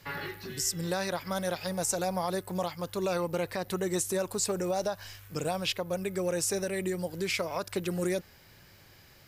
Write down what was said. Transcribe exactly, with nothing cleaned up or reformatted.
bismillaahi raxmaani raxiim assalaamu calaykum waraxmatullaahi wabarakaatu dhegeystayaal ku soo dhawaada barnaamijka bandhiga wareysyada radio muqdisho codka jamhuuriyadda